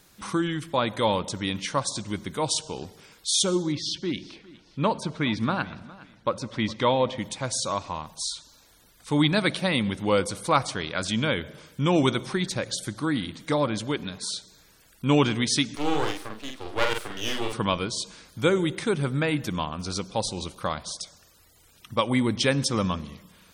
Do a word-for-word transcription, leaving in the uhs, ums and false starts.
proved by God to be entrusted with the gospel, so we speak, not to please man, but to please God who tests our hearts. For we never came with words of flattery, as you know, nor with a pretext for greed, God is witness. Nor did we seek glory from people, whether from you or from others, though we could have made demands as apostles of Christ. But we were gentle among you,